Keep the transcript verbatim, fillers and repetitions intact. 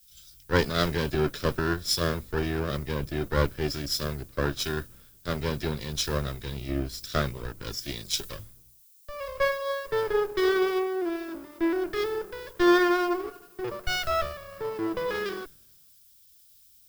Right now I'm going to do a cover song for you. I'm going to do Brad Paisley's song Departure. I'm going to do an intro, and I'm going to use Time Warp as the intro.